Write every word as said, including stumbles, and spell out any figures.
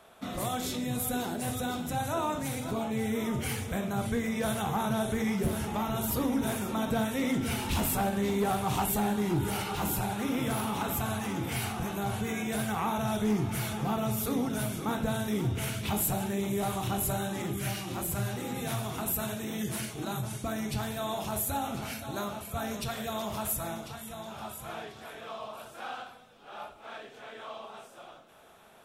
راشی سهلتم تلا میکنیم به نبی عربی و رسول مدنی حسنی حسنی حسنی حسنی به نبی عربی و رسول مدنی حسنی حسنی حسنی حسنی لبیک یا حسن لبیک یا حسن لبیک یا حسن